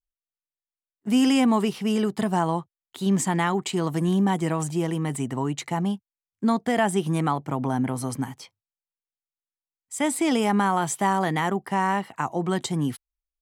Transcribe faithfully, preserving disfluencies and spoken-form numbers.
Williamovi chvíľu trvalo, kým sa naučil vnímať rozdiely medzi dvojičkami, no teraz ich nemal problém rozoznať. Cecilia mala stále na rukách a oblečení